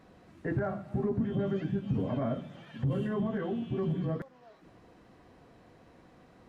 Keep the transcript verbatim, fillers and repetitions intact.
এটা পুরোপুরিভাবে নিষিদ্ধ, আবার ধর্মীয়ভাবেও পুরোপুরিভাবে